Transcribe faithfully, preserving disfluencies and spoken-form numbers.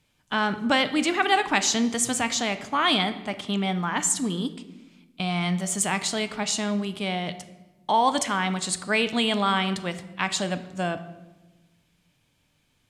Um, but we do have another question. This was actually a client that came in last week, and this is actually a question we get all the time, which is greatly aligned with actually the, the